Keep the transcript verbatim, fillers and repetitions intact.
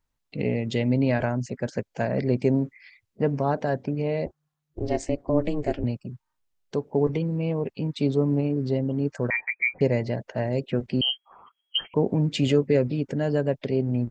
कि जेमिनी आराम से कर सकता है, लेकिन जब बात आती है जैसे कोडिंग करने की, तो कोडिंग में और इन चीजों में जेमिनी थोड़ा पीछे रह जाता है, क्योंकि को उन चीजों पे अभी इतना ज्यादा ट्रेन नहीं